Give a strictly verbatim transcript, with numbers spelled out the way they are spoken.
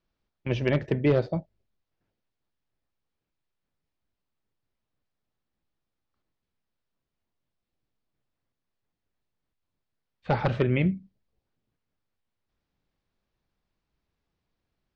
مش بنكتب بيها صح؟ فيها حرف الميم.